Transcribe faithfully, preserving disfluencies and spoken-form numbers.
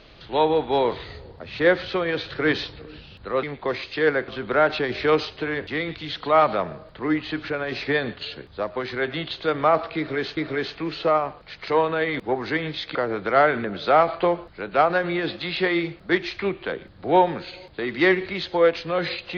Słowo Boże, a siewcą jest Chrystus. W drogim Kościele, drodzy bracia i siostry, dzięki składam Trójcy Przenajświętszej za pośrednictwem Matki Chrystusa czczonej w Łobrzyńskim Katedralnym za to, że dane mi jest dzisiaj być tutaj, w Łomży, tej wielkiej społeczności